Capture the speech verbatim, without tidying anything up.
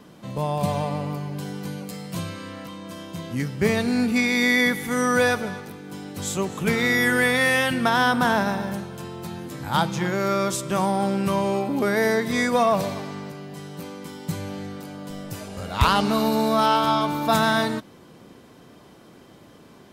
bar. You've been here forever, so clear in my mind. I just don't know where you are, but I know I'll find you.